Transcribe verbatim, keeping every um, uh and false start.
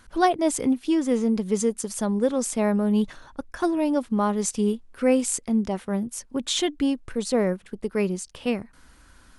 Politeness infuses into visits of some little ceremony a coloring of modesty, grace, and deference, which should be preserved with the greatest care.